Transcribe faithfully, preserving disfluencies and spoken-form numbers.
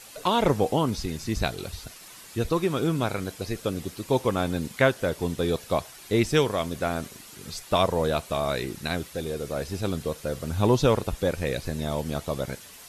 arvo on siinä sisällössä. Ja toki mä ymmärrän, että sitten on niinku kokonainen käyttäjäkunta, jotka ei seuraa mitään staroja tai näyttelijöitä tai sisällöntuottajia, vaan ne haluaa seurata perheenjäseniä ja omia kavereita.